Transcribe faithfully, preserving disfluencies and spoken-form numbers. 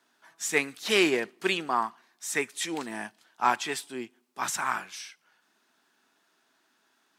se încheie prima secțiune a acestui pasaj.